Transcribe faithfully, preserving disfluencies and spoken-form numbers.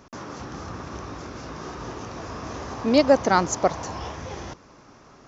мегатранспорт